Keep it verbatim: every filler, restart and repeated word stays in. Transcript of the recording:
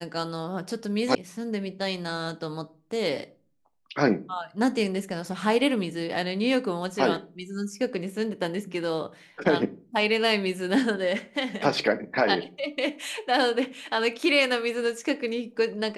なんかあの、ちょっと水はい。に住んでみたいなと思って、はい。まあなんて言うんですかね、その入れる水、あのニューヨークももちろんはい。水の近くに住んでたんですけど、あのはい。入れない水なので 確かに。ははい。い。なので、あの綺麗な水の近くに引っ越なん